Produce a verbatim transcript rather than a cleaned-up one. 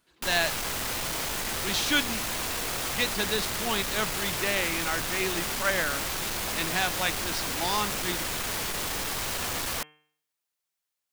that we shouldn't get to this point every day in our daily prayer and have like this laundry